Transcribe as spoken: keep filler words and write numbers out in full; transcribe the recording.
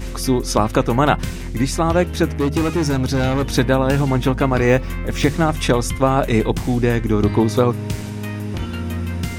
Slávka Tomana. Když Slávek před pěti lety zemřel, předala jeho manželka Marie všechna včelstva i obchůdek do rukou svého